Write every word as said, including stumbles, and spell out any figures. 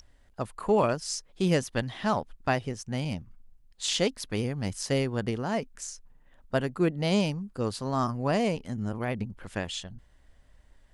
Of course, he has been helped by his name. Shakespeare may say what he likes, but a good name goes a long way in the writing profession.